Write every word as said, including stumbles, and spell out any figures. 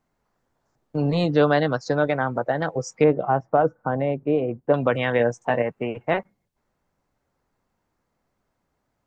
नहीं, जो मैंने मस्जिदों के नाम बताया ना, उसके आसपास खाने की एकदम बढ़िया व्यवस्था रहती है।